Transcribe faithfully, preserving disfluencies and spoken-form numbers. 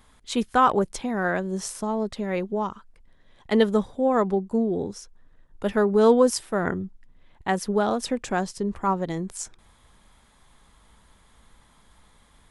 She thought with terror of the solitary walk, and of the horrible ghouls, but her will was firm, as well as her trust in Providence.